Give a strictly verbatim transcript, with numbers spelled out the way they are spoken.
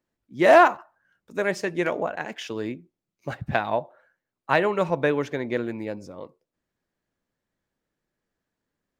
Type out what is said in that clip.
Yeah. But then I said, you know what? Actually, my pal, I don't know how Baylor's going to get it in the end zone.